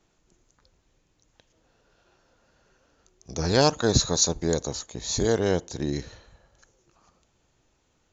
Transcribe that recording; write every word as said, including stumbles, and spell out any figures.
доярка из хацапетовки серия три